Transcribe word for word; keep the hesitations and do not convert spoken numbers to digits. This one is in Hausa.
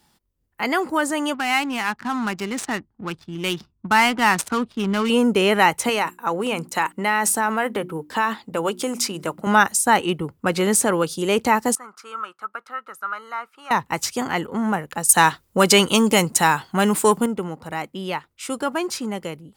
A nan kuwa zan yi bayani a kan majalisar wakilai, baya ga sauke nauyin da ya rataya a wuyanta na samar da doka da wakilci da kuma sa ido. Majalisar wakilai ta kasance mai tabbatar da zaman lafiya a cikin al'ummar ƙasa wajen inganta manufofin dimokuraɗiyya, shugabanci na gari,